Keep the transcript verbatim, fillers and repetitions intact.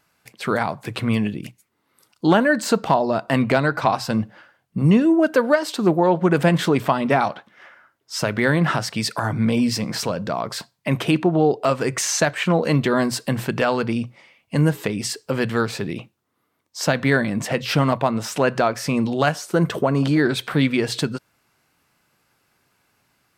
throughout the community. Leonard Seppala and Gunnar Kaasen knew what the rest of the world would eventually find out. Siberian Huskies are amazing sled dogs and capable of exceptional endurance and fidelity in the face of adversity. Siberians had shown up on the sled dog scene less than twenty years previous to the